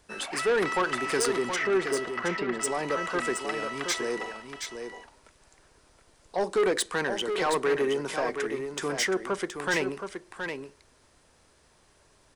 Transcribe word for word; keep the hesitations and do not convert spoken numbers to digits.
is very important because it ensures that the printing is lined up perfectly on each label. All Godex printers are calibrated in the factory to ensure perfect printing